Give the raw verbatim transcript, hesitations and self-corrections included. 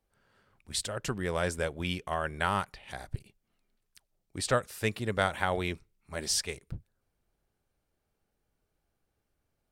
we start to realize that we are not happy. We start thinking about how we might escape.